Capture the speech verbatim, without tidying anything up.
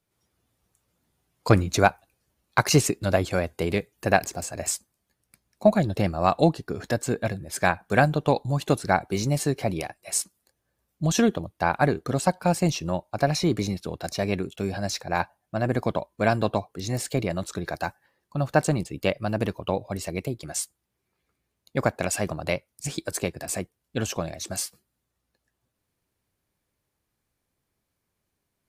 こんにちは。アクシスの代表をやっている多田翼です。今回のテーマは大きくふたつあるんですが、ブランドともう一つがビジネスキャリアです。面白いと思ったあるプロサッカー選手の新しいビジネスを立ち上げるという話から学べること、ブランドとビジネスキャリアの作り方、このふたつについて学べることを掘り下げていきます。よかったら最後までぜひお付き合いください。よろしくお願いします。